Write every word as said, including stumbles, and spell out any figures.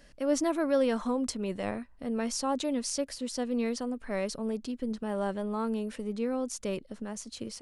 It was never really a home to me there, and my sojourn of six or seven years on the prairies only deepened my love and longing for the dear old state of Massachusetts.